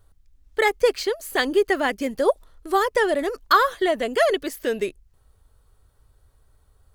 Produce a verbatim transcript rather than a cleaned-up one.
ప్రత్యక్షం సంగీత వాద్యంతో వాతావరణం ఆహ్లాదంగా అనిపిస్తుంది.